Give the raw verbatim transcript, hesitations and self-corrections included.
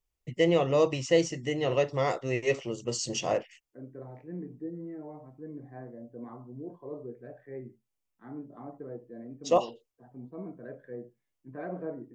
الدنيا ولا هو بيسايس الدنيا لغاية ما عقده يخلص، بس مش عارف. انت لا هتلم الدنيا ولا هتلم الحاجه، انت مع الجمهور خلاص بقيت لعيب خايف. عامل عملت بقيت يعني، انت ما صح. بقيت تحت مسمى انت لعيب خايف. انت لعيب غبي.